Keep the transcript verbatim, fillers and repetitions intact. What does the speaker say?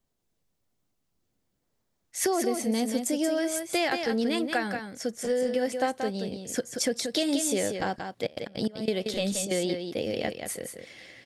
そうですね、卒業して、あとにねんかん卒業した後に、そ初期研修があって、いわゆる研修医っていうやつ。